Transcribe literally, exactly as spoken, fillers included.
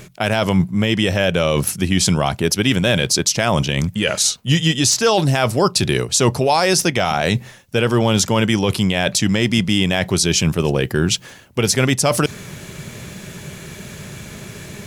I'd have them maybe ahead of the Houston Rockets, but even then, it's it's challenging. Yes. You, you you still have work to do. So Kawhi is the guy that everyone is going to be looking at to maybe be an acquisition for the Lakers, but it's going to be tougher to